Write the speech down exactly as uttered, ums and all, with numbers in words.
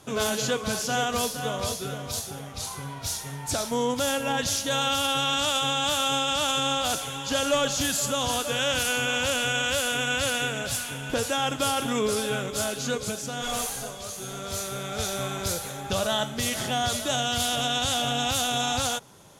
لشه پسر افتاده تموم لشکر جلوش ایستاده پدر بر روی لشه پسر افتاده دارن میخندن